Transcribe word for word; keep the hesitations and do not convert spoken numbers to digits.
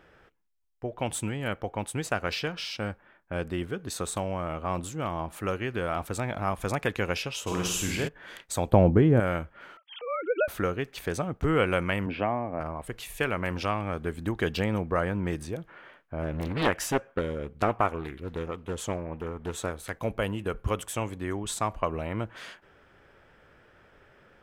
Pour continuer, pour continuer sa recherche, David, ils se sont rendus en Floride en faisant, en faisant quelques recherches sur le sujet. Ils sont tombés euh, en Floride qui faisait un peu le même genre, en fait, qui fait le même genre de vidéo que Jane O'Brien Media. Euh, Noémie accepte euh, d'en parler, là, de, de, son, de, de sa, sa compagnie de production vidéo sans problème.